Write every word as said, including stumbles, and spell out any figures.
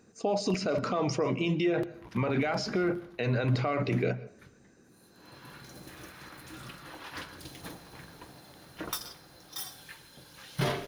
Fossils have come from India, Madagascar, and Antarctica.